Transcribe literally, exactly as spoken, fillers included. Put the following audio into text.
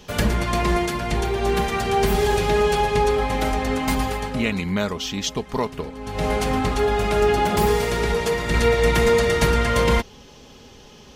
Η ενημέρωση στο πρώτο.